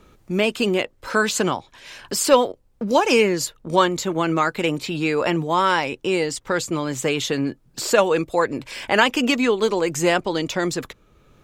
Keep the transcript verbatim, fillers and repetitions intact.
making it personal. So what is one-to-one marketing to you, and why is personalization so important? And I can give you a little example in terms of